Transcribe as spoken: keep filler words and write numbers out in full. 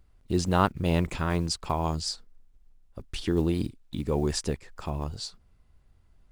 is not mankind's cause a purely egoistic cause?